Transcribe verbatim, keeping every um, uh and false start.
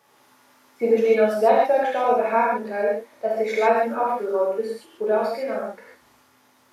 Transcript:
Sie bestehen aus Werkzeugstahl oder Hartmetall, das sich schleifend aufgeraut ist, oder aus Keramik.